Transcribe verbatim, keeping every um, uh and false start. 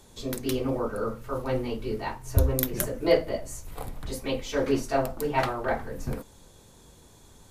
to be in order for when they do that. So when we yeah. submit this, just make sure we still we have our records.